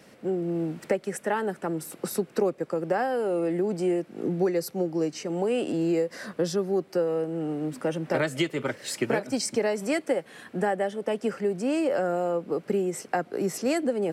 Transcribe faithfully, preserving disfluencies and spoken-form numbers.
в таких странах, там, субтропиках, да, люди более смуглые, чем мы, и живут, скажем так... Раздетые практически, да? Практически раздетые. Да, даже у таких людей при исследованиях